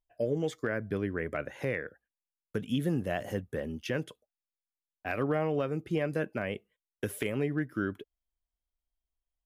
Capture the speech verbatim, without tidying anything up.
almost grabbed Billy Ray by the hair, but even that had been gentle. At around eleven p.m. that night, the family regrouped